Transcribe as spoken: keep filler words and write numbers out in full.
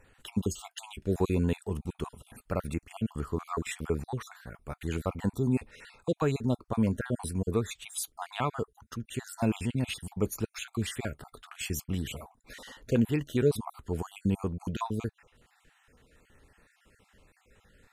Kim doświadczeni powojennej odbudowy. Wprawdzie Pino wychowywał się we Włoszech, a papież w Argentynie, oba jednak pamiętają z młodości wspaniałe uczucie znalezienia się wobec lepszego świata, który się zbliżał. Ten wielki rozmach powojennej odbudowy